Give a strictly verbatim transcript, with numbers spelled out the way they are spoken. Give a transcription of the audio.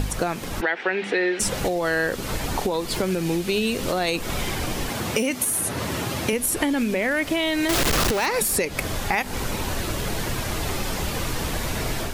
Gump references or quotes from the movie. Like, it's it's an American classic.